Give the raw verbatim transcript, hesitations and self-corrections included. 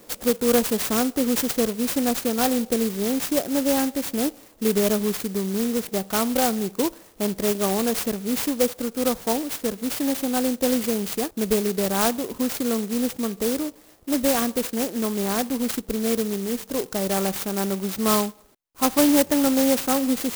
Estrutura cessante do Serviço Nacional de Inteligência, mediante S N E, lidera o Domingos da Câmara Amigo, entrega o serviço da estrutura F O N, Serviço Nacional de Inteligência, mediante liderado o Longuinus Monteiro, mediante S N E, nomeado o primeiro-ministro Cairala Sanano Guzmão. A foi em nomeação do